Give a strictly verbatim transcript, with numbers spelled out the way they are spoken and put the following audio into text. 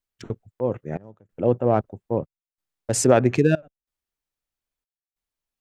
الكفار، يعني هو كان في الأول تبع الكفار، بس بعد كده